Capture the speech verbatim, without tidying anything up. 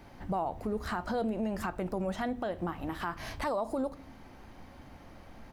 บอกคุณลูกค้าเพิ่มนิดนึงค่ะเป็นโปรโมชั่นเปิดใหม่นะคะถ้าเกิดว่าคุณลูก